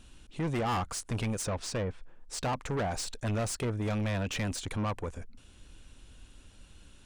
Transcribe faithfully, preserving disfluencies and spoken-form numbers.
Here the ox, thinking itself safe, stopped to rest, and thus gave the young man a chance to come up with it.